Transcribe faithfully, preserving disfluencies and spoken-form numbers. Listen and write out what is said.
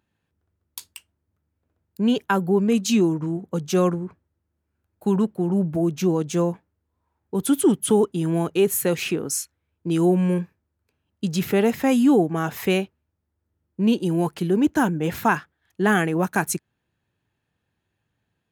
Ní aago méjì òru ọjọ́rú, kùrukùru bo ojú ọjọ́, òtútù tó ìwọ̀n eight Celsius ni ó mú. Ìjì fẹ́rẹ́fẹ́ yóò máa fẹ́ ní ìwọ̀n kìlómítà mẹ́fà láàrin wákàtí.